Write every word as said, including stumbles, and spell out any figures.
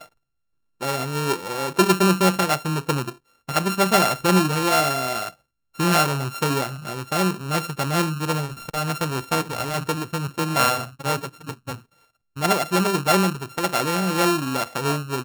يعني آه، كل سنة كده اتفرج على فيلم كوميدي، ما بحبش مثلا الأفلام اللي هي فيها رومانسية، يعني يعني فاهم الناس تمام دي رومانسية مثلا ويتفرجوا عليها كل فيلم فيلم على هذا الفيلم. إنما الأفلام اللي دايما بتتفرج عليها هي الحروب